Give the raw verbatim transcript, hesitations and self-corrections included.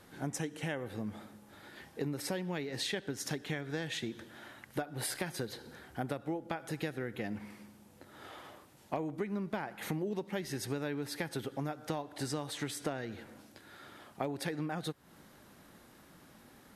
and take care of them, in the same way as shepherds take care of their sheep that were scattered and are brought back together again. I will bring them back from all the places where they were scattered on that dark, disastrous day. I will take them out of